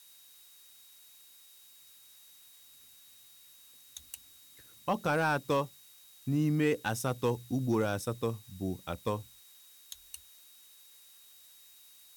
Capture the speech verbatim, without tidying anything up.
Ọkara atọ n'ime asatọ ugboro asatọ bụ atọ.